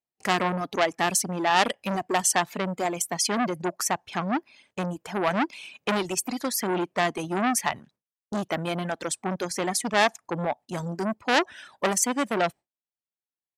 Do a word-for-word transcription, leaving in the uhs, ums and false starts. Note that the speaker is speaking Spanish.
Crearon otro altar similar en la plaza frente a la estación de Duksapyeong en Itaewon, en el distrito seulita de Yongsan, y también en otros puntos de la ciudad como Yeongdeungpo o la sede de la